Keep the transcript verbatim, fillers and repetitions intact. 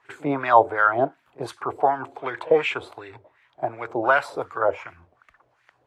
female variant is performed flirtatiously and with less aggression.